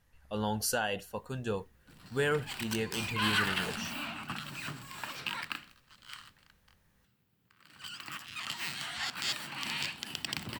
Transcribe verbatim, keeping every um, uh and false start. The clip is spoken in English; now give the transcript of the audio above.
alongside Facundo, where he gave interviews in English.